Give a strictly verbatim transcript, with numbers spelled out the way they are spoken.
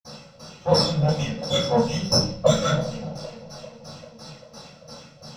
soixante-neuf mille deux cent dix Paris.